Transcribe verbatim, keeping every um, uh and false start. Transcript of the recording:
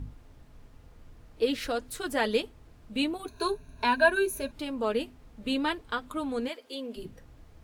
এই স্বচ্ছ জালে বিমূর্ত এগারোই সেপ্টেম্বরে বিমান আক্রমণের ইঙ্গিত।